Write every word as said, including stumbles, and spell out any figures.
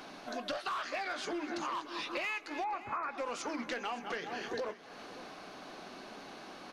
गुस्ताखे रसूल था, एक वो था जो रसूल के नाम पे